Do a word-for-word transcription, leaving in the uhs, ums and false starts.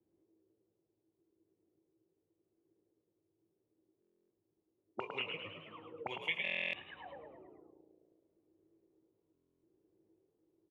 و والفكرة والفكرة